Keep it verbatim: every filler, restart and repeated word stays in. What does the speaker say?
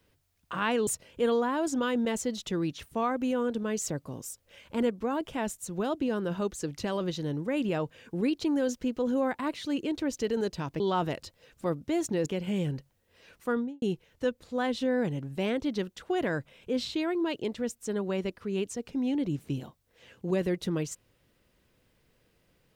I, it allows my message to reach far beyond my circles, and it broadcasts well beyond the hopes of television and radio, reaching those people who are actually interested in the topic. Love it. For business at hand. For me, the pleasure and advantage of Twitter is sharing my interests in a way that creates a community feel. Whether to my